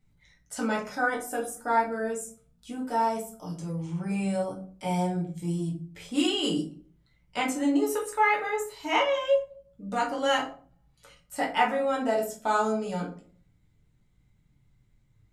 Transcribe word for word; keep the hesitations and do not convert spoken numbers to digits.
To my current subscribers, you guys are the real M V P. And to the new subscribers, hey, buckle up. To everyone that is following me on